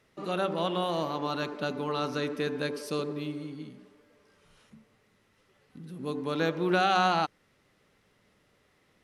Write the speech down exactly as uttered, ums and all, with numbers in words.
করে বলো আমার একটা ঘোড়া যাইতে দেখছো নি? যুবক বলে বুড়া